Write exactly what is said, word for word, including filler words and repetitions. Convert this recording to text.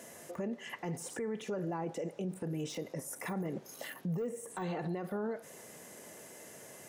open and spiritual light and information is coming. This I have never